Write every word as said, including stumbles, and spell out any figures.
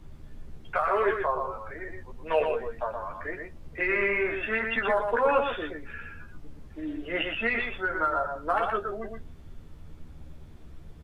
второй палаты, новой палаты. И все эти вопросы, естественно, надо будет